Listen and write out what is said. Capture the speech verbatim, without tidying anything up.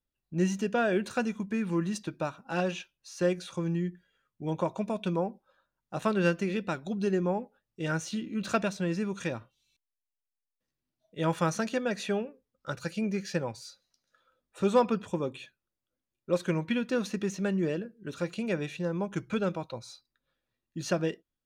N'hésitez pas à ultra découper vos listes par âge, sexe, revenu ou encore comportement afin de les intégrer par groupe d'éléments et ainsi ultra personnaliser vos créas. Et enfin, cinquième action, un tracking d'excellence. Faisons un peu de provoque. Lorsque l'on pilotait au C P C manuel, le tracking avait finalement que peu d'importance. Il servait